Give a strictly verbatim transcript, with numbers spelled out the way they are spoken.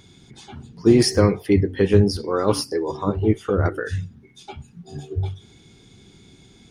Please don't feed the pigeons or else they will haunt you forever.